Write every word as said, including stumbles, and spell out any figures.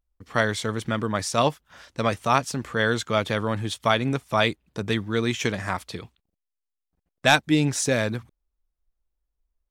a prior service member myself, that my thoughts and prayers go out to everyone who's fighting the fight that they really shouldn't have to. That being said,